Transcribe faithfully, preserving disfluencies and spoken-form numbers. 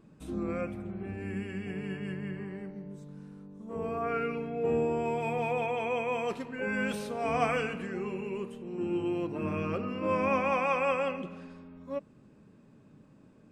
That gleams, I'll walk beside you to the land.